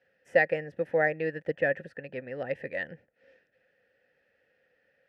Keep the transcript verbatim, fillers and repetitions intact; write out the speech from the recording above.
seconds before I knew that the judge was going to give me life again.